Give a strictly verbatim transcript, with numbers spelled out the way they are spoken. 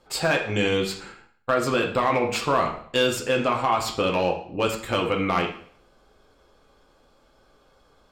Tech news. President Donald Trump is in the hospital with COVID nineteen.